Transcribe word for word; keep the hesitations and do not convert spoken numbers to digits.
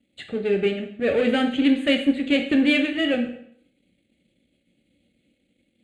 çıkılıyor benim ve o yüzden film sayısını tükettim diyebilirim.